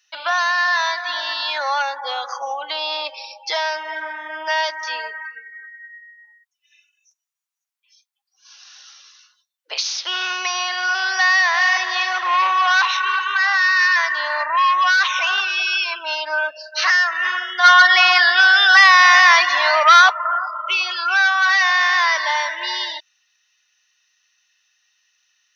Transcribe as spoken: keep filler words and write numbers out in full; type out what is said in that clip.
عبادي وادخلي جنتي بسم الله الرحمن الرحيم الحمد لله رب العالمين